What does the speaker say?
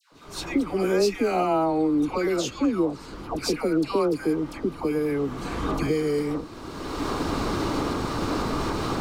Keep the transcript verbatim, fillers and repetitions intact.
Sì, come sia un collega suyo, a pesar de todo este tipo de, de